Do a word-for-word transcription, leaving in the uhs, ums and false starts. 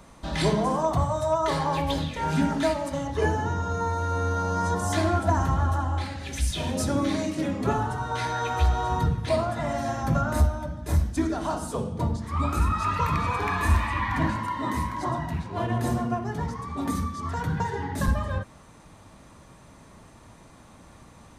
Oh, you know that love survives, so we can run forever. Do the hustle.